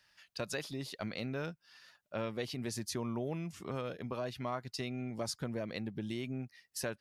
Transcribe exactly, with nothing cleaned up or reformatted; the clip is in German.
tatsächlich am Ende, äh, welche Investitionen lohnen äh, im Bereich Marketing, was können wir am Ende belegen, ist halt